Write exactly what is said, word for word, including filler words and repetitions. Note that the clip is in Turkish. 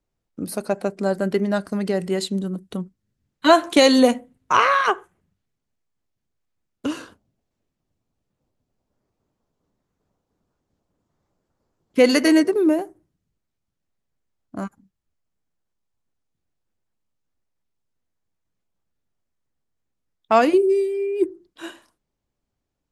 Sakatatlardan demin aklıma geldi ya şimdi unuttum. Ha kelle. Aa! Kelle denedin mi? Ha, ay